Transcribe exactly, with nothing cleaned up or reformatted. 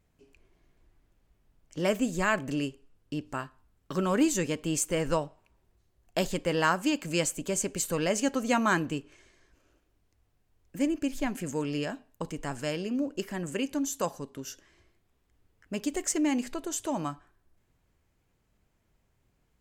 «Λέδι Γιάρντλι», είπα, «γνωρίζω γιατί είστε εδώ. Έχετε λάβει εκβιαστικές επιστολές για το διαμάντι». Δεν υπήρχε αμφιβολία ότι τα βέλη μου είχαν βρει τον στόχο τους. Με κοίταξε με ανοιχτό το στόμα.